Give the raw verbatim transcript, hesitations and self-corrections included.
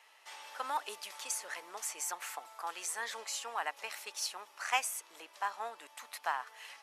Comment éduquer sereinement ses enfants quand les injonctions à la perfection pressent les parents de toutes parts ?